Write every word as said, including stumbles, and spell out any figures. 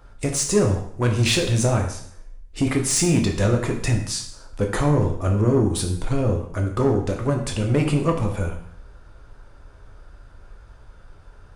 Yet still, when he shut his eyes, he could see the delicate tints, the coral and rose and pearl and gold that went to the making up of her.